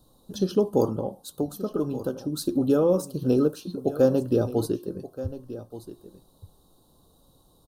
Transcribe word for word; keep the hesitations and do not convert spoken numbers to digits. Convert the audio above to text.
Přišlo porno, spousta promítačů si udělala z těch nejlepších okének diapozitivy.